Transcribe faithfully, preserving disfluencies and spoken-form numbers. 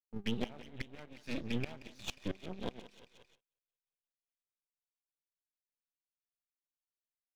Binler, binler, binler dizi çıkıyor.